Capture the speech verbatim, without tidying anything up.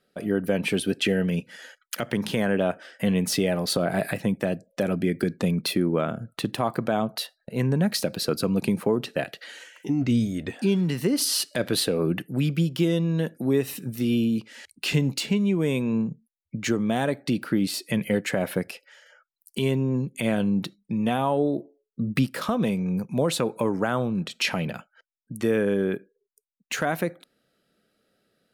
your adventures with Jeremy up in Canada and in Seattle. So I, I think that that'll be a good thing to uh, to talk about in the next episode. So I'm looking forward to that. Indeed. In this episode, we begin with the continuing dramatic decrease in air traffic in and now becoming more so around China. The traffic